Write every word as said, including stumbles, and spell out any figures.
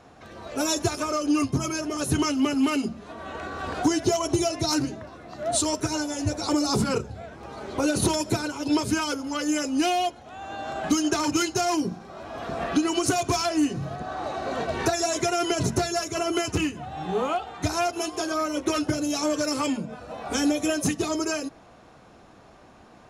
da ngay jàkkaaroog ñun premièrement si man man man kuy jéem a digal gaal bi soo kaana ngay nekk amal affaire parce que soo kaana ak mafia bi mooy yéen ñëpp duñ daw duñ daw duñu musa bàyyi tey lay gën a métti tey lay gën a métti gaa yëpp nañ dañoo doon benn yaa ma gën a xam mais nekk leen si jàmm de